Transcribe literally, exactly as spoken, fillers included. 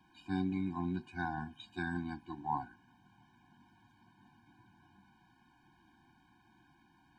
standing on the tower, staring at the water.